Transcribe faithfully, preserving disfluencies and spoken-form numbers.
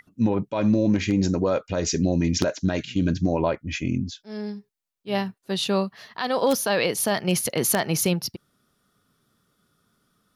more by more machines in the workplace, it more means let's make humans more like machines. Mm, yeah, for sure. And also, it certainly it certainly seemed to be